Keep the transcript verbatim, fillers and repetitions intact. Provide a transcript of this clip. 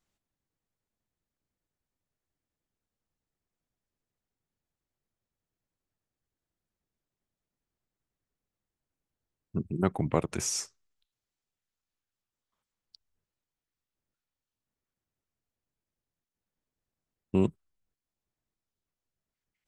No compartes. Mm,